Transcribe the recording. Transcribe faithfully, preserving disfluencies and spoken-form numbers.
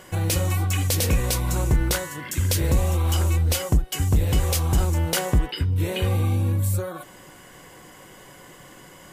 I'm in love with the game. I'm in love with the game. I'm in love with the game. I'm in love with the game. Certified.